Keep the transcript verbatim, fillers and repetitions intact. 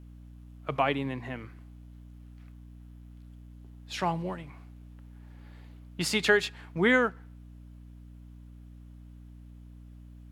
abiding in him. Strong warning. You see, church, we're